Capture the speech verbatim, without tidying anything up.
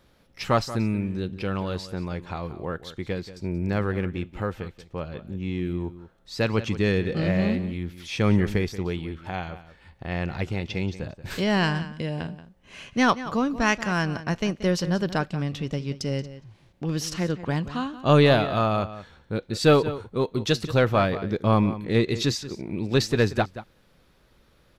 trust in the journalist and like how it works, because it's never going to be perfect, but you said what you did mm-hmm. and you've shown your face the way you have, and I can't change that. Yeah, yeah. Now, going back on, I think there's another documentary that you did. What was titled Grandpa? Oh, yeah. Uh, so, uh, just to clarify, um, it, it's just listed as... Doc-